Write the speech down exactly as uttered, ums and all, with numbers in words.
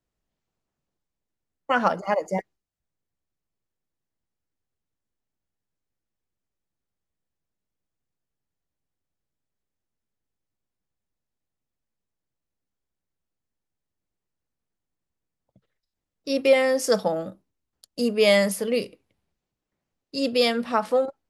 大好家的家。一边是红，一边是绿，一边怕风，